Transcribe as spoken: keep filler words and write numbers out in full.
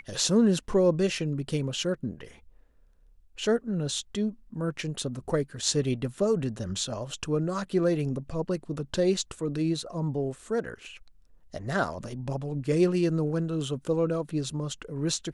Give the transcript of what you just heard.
as soon as prohibition became a certainty, certain astute merchants of the Quaker City devoted themselves to inoculating the public with a taste for these humble fritters, and now they bubbled gaily in the windows of Philadelphia's most aristocratic